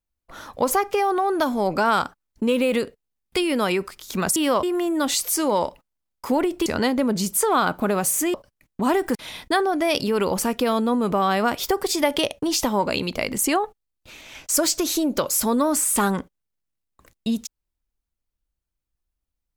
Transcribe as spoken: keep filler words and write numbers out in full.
お酒を飲んだ方が寝れるっていうのはよく聞きます。睡眠の質をクオリティですよね。でも実はこれは睡悪くなので夜お酒を飲む場合は一口だけにした方がいいみたいですよ。そしてヒントそのさん。いち